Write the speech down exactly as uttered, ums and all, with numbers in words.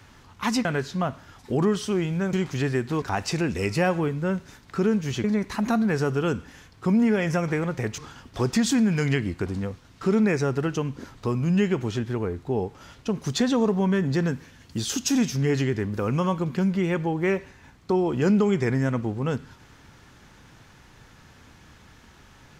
아직 안 했지만 오를 수 있는 규제제도 가치를 내재하고 있는 그런 주식. 굉장히 탄탄한 회사들은 금리가 인상되거나 대충 버틸 수 있는 능력이 있거든요. 그런 회사들을 좀 더 눈여겨보실 필요가 있고, 좀 구체적으로 보면 이제는 이 수출이 중요해지게 됩니다. 얼마만큼 경기 회복에 또 연동이 되느냐는 부분은